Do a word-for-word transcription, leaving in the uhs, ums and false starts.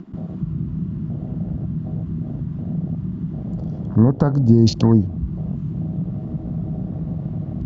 ну так действуй